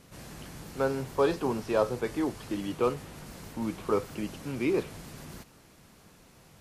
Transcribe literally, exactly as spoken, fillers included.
Men for en stund siden så fikk jeg oppskrivet den Utfløpskrikten byr.